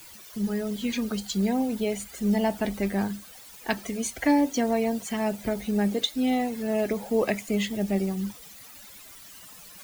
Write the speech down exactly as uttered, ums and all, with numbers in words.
Moją dzisiejszą gościnią jest Nela Partega, aktywistka działająca proklimatycznie w ruchu Extinction Rebellion.